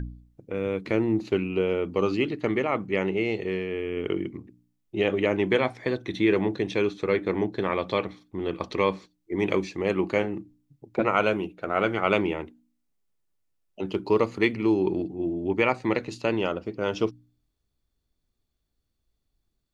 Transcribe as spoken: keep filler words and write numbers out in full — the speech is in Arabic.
آه، كان في البرازيل، كان بيلعب يعني ايه، آه، يعني بيلعب في حتت كتيرة، ممكن شادو سترايكر، ممكن على طرف من الأطراف يمين أو شمال، وكان وكان عالمي، كان عالمي عالمي يعني. كانت الكورة في رجله، و- و- وبيلعب في مراكز تانية على فكرة، أنا شفت.